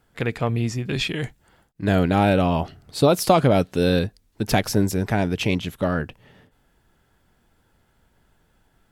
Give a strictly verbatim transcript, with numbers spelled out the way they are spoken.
going to come easy this year. No, not at all. So let's talk about the, the Texans and kind of the change of guard.